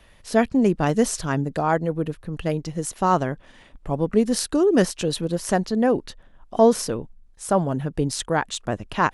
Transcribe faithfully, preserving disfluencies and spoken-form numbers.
Certainly by this time the gardener would have complained to his father. Probably the schoolmistress would have sent a note. Also, someone had been scratched by the cat.